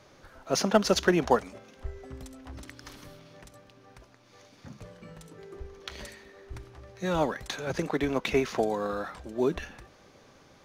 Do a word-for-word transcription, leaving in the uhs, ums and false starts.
Uh, sometimes that's pretty important. Yeah, alright, I think we're doing okay for wood.